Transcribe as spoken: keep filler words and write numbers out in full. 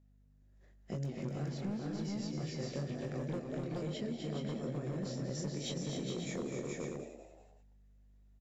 And if you ask me, this is much better than the public publication, public awareness, and exhibition show.